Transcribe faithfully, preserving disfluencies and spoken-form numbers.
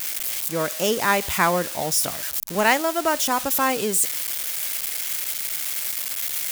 your A I-powered all-star. What I love about Shopify is